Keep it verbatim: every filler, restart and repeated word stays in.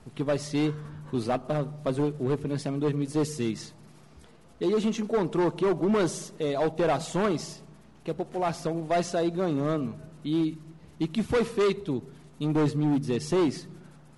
o que vai ser usado para fazer o refinanciamento em dois mil e dezesseis. E aí a gente encontrou aqui algumas é, alterações que a população vai sair ganhando e, e que foi feito em dois mil e dezesseis